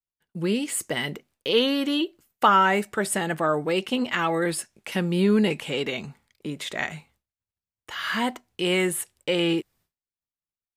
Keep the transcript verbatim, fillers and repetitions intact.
We spend eighty-five percent of our waking hours communicating each day. That is a